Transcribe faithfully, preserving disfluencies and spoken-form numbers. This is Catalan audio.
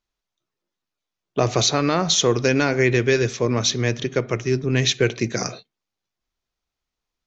La façana s'ordena gairebé de forma simètrica a partir d'un eix vertical.